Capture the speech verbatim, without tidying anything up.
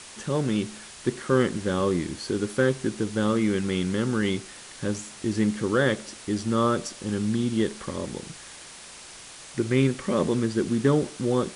tell me the current value. So the fact that the value in main memory has is incorrect is not an immediate problem. The main problem is that we don't want